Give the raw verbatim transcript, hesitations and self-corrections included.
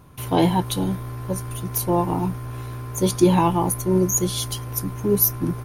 frei hatte, versuchte Zora, sich die Haare aus dem Gesicht zu pusten.